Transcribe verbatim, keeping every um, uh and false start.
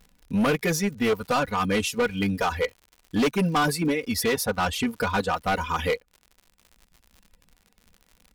مرکزی دیوتا رامیشور لنگا ہے، لیکن ماضی میں اسے سداشیو کہا جاتا رہا ہے۔